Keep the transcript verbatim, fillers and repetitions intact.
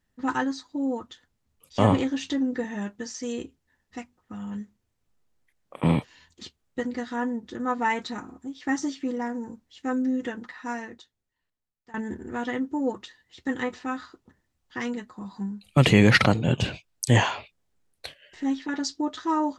war alles rot. Ich habe Ah, ihre Stimmen gehört, bis sie weg waren. ah, Ich bin gerannt, immer weiter. Ich weiß nicht wie lang. Ich war müde und kalt. Dann war da ein Boot. Ich bin einfach reingekrochen. und hier gestrandet. Ja, Vielleicht war das Boot traurig.